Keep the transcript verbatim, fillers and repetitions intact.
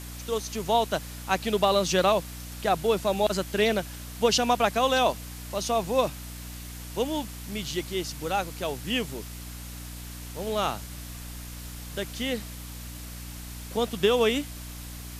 trouxe de volta aqui no Balanço Geral, que a boa e famosa treina. Vou chamar pra cá o Léo, por favor. Vamos medir aqui esse buraco aqui ao vivo. Vamos lá. Daqui, quanto deu aí?